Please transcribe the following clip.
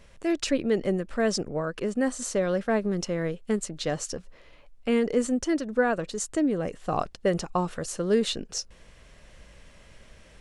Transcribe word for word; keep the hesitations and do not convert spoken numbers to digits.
Their treatment in the present work is necessarily fragmentary and suggestive, and is intended rather to stimulate thought than to offer solutions.